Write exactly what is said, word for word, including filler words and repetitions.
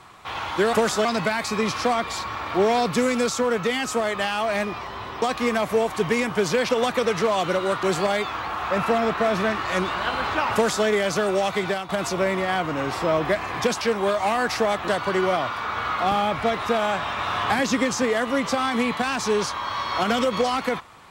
They're, of course, on the backs of these trucks. We're all doing this sort of dance right now, and lucky enough, Wolf, to be in position. The luck of the draw, but it worked was right in front of the president and First Lady as they're walking down Pennsylvania Avenue. So just where our truck got pretty well. Uh, but uh, as you can see, every time he passes, another block of